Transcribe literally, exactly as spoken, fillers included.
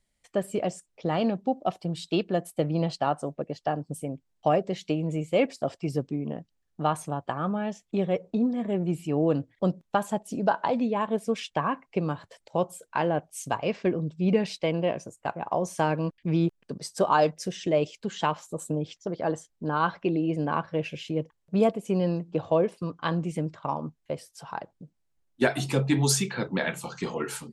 dass Sie als kleiner Bub auf dem Stehplatz der Wiener Staatsoper gestanden sind. Heute stehen Sie selbst auf dieser Bühne. Was war damals Ihre innere Vision und was hat Sie über all die Jahre so stark gemacht, trotz aller Zweifel und Widerstände? Also es gab ja Aussagen wie, du bist zu alt, zu schlecht, du schaffst das nicht. Das habe ich alles nachgelesen, nachrecherchiert. Wie hat es Ihnen geholfen, an diesem Traum festzuhalten? Ja, ich glaube, die Musik hat mir einfach geholfen.